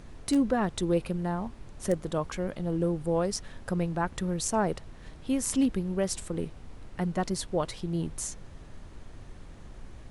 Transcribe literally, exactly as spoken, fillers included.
"Too bad to wake him now," said the doctor in a low voice, coming back to her side. "He is sleeping restfully, and that is what he needs."